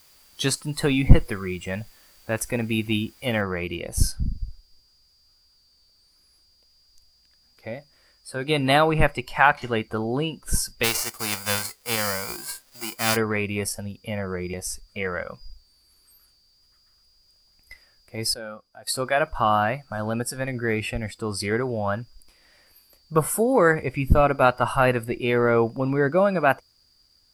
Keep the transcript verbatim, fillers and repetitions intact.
just until you hit the region. That's going to be the inner radius. Okay, so again, now we have to calculate the lengths basically of those arrows, the outer radius and the inner radius arrow. Okay, so I've still got a pi. My limits of integration are still zero to one. Before, if you thought about the height of the arrow, when we were going about